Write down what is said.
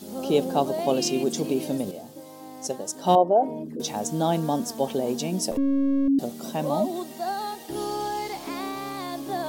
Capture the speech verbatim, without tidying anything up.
key of Cava quality, which will be familiar. So there's Cava, which has nine months bottle aging, so Crémant.